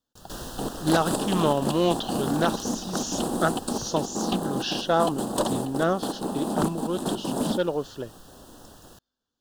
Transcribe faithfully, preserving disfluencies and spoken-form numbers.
L'argument montre Narcisse insensible au charme des nymphes et amoureux de son seul reflet.